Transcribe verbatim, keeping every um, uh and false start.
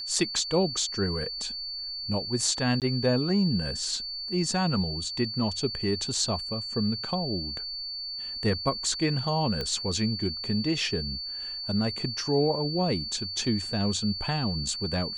Six dogs drew it. Notwithstanding their leanness, these animals did not appear to suffer from the cold. Their buckskin harness was in good condition, and they could draw a weight of two thousand pounds without